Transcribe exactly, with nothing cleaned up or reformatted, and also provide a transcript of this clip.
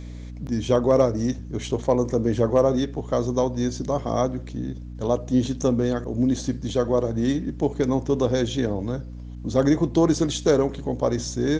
de Jaguarari. Eu estou falando também Jaguarari por causa da audiência da rádio, que ela atinge também o município de Jaguarari e, por que não, toda a região, né? Os agricultores eles terão que comparecer